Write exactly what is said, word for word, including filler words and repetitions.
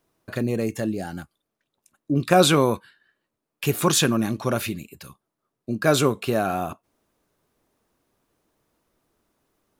nera italiana. Un caso che forse non è ancora finito, un caso che ha